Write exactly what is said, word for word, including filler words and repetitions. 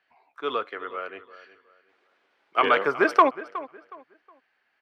Good luck, everybody. I'm like, cause this don't